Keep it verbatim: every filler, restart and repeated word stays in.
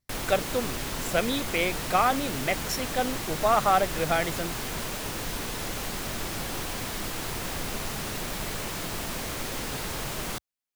कर्तुं समीपे कानि मेक्सिकन् उपाहारगृहाणि सन्ति?